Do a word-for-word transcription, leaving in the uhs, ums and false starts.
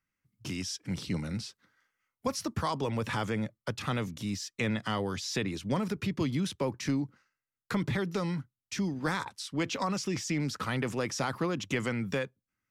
geese and humans. What's the problem with having a ton of geese in our cities? One of the people you spoke to compared them to rats, which honestly seems kind of like sacrilege given that